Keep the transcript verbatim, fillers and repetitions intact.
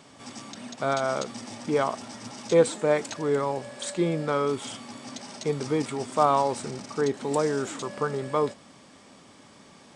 uh, yeah, S VEC will scan those individual files and create the layers for printing both